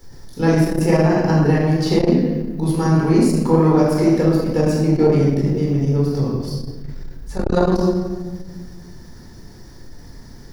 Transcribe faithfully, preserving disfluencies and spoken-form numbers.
La licenciada Andrea Michelle Guzmán Ruiz, psicóloga adscrita al Hospital Clínico Oriente. Bienvenidos todos. Saludamos